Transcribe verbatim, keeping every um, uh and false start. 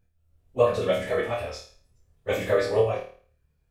Welcome to the Refuge Recovery Podcast. Refuge Recovery is worldwide.